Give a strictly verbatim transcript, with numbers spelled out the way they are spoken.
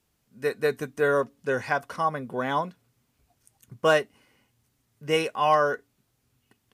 that that, that they're they have common ground, but they are